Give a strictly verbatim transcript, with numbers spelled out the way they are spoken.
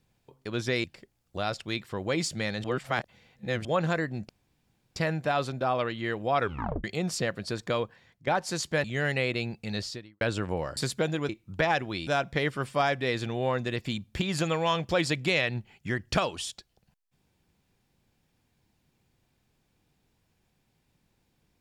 It was a last week for Waste Management. And there's one hundred ten thousand dollars a year water in San Francisco got suspended urinating in a city reservoir. Suspended with bad weed without pay for five days and warned that if he pees in the wrong place again, you're toast.